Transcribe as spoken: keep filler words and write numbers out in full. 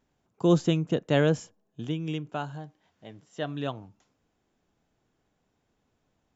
Koh Seng Kiat Terence Lim Lim Peng Han and Sam Leong